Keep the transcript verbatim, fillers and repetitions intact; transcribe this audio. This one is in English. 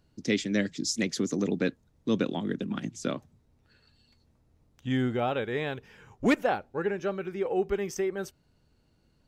consultation there because Snake's was a little bit, a little bit longer than mine. So you got it. And with that, we're going to jump into the opening statements.